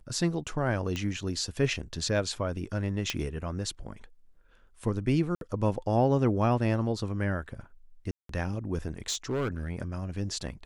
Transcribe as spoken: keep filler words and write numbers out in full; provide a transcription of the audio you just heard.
A single trial is usually sufficient to satisfy the uninitiated on this point. For the beaver, above all other wild animals of America, is endowed with an extraordinary amount of instinct.